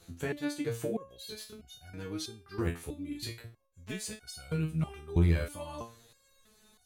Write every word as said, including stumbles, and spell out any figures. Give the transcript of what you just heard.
fantastic affordable systems, and there was some dreadful music. This episode of Not an Audiophile